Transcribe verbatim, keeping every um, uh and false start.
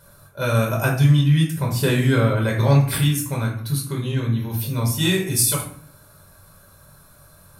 euh, à deux mille huit, quand il y a eu euh, la grande crise qu'on a tous connue au niveau financier, et sur